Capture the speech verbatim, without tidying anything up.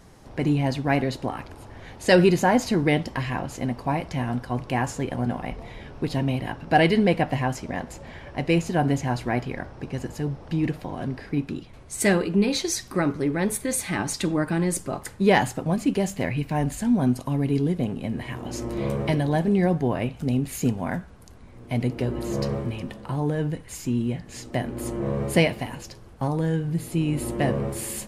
but he has writer's block. So he decides to rent a house in a quiet town called Gasly, Illinois, which I made up. But I didn't make up the house he rents. I based it on this house right here because it's so beautiful and creepy. So Ignatius Grumpley rents this house to work on his book. Yes, but once he gets there, he finds someone's already living in the house. An eleven-year-old boy named Seymour and a ghost named Olive C. Spence. Say it fast. Olive C. Spence.